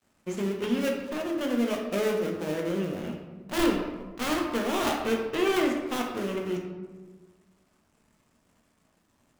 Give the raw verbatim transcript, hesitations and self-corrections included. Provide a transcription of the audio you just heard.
He said, but you were probably going to get an over for it anyway. Oh, after all, it is popular to be